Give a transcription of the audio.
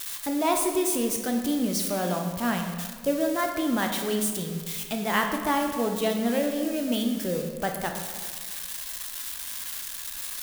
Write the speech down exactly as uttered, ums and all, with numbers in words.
Unless the disease continues for a long time, there will not be much wasting, and the appetite will generally remain good but kept.